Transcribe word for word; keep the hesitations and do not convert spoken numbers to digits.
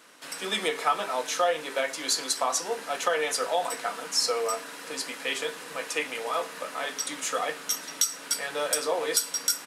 If you leave me a comment, I'll try and get back to you as soon as possible. I try and answer all my comments, so uh, please be patient. It might take me a while, but I do try. And uh, as always,